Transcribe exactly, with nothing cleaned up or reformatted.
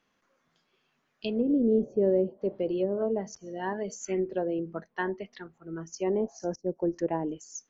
En el inicio de este período la ciudad es centro de importantes transformaciones socio-culturales.